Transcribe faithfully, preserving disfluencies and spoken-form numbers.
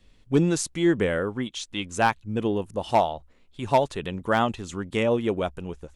When the spear-bearer reached the exact middle of the hall, he halted and ground his regalia weapon with a